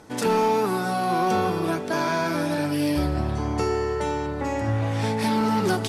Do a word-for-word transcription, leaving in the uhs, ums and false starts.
Todo va para bien. El mundo